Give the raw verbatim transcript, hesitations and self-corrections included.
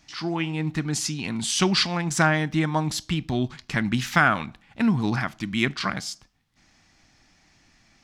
destroying intimacy and social anxiety amongst people can be found and will have to be addressed.